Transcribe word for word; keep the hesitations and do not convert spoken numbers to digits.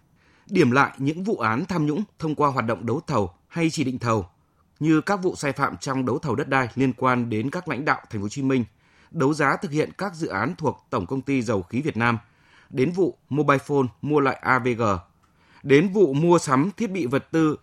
Điểm lại những vụ án tham nhũng thông qua hoạt động đấu thầu hay chỉ định thầu, như các vụ sai phạm trong đấu thầu đất đai liên quan đến các lãnh đạo Thành phố Hồ Chí Minh, đấu giá thực hiện các dự án thuộc Tổng công ty Dầu khí Việt Nam, đến vụ Mobile Phone mua lại a vê giê, đến vụ mua sắm thiết bị vật tư